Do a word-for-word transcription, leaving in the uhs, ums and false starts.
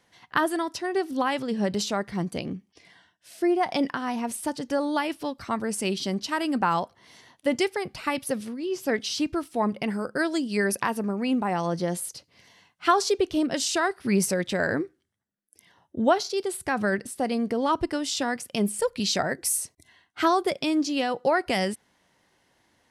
as an alternative livelihood to shark hunting. Frida and I have such a delightful conversation chatting about the different types of research she performed in her early years as a marine biologist, how she became a shark researcher, what she discovered studying Galapagos sharks and silky sharks, how the N G O orcas